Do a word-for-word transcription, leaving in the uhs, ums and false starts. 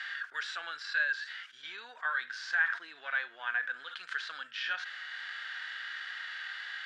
where someone says, you are exactly what I want. I've been looking for someone just...